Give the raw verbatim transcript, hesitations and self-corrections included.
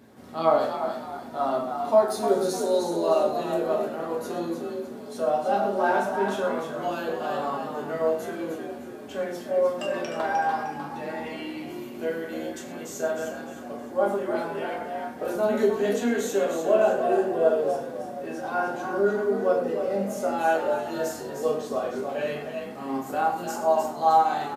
Alright, uh, part two of this little uh, video about the neural tube. So I have the last picture of what um, the neural tube transformed in around day thirty, twenty-seven, roughly around there. But it's not a good picture, so what I did was is I drew what the inside of this looks like, okay? Um, found this offline.